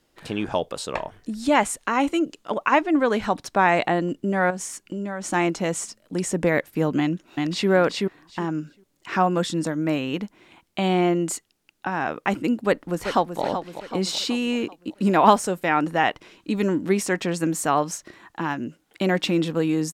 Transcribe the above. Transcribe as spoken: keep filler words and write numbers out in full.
Can you help us at all? Yes, I think oh, I've been really helped by a neuros, neuroscientist, Lisa Barrett Fieldman, and she wrote she, um, How Emotions Are Made. And uh, I think what was what helpful, was helpful is she, you know, also found that even researchers themselves um, interchangeably use